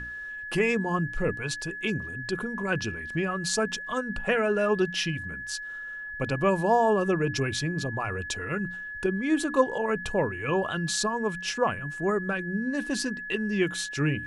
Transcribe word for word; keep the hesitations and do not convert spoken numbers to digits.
came on purpose to England to congratulate me on such unparalleled achievements. But above all other rejoicings on my return, the musical oratorio and song of triumph were magnificent in the extreme.